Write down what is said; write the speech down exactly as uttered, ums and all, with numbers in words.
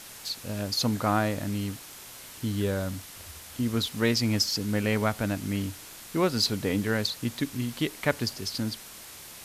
uh, some guy, and he he um, he was raising his melee weapon at me. He wasn't so dangerous. He took he kept his distance,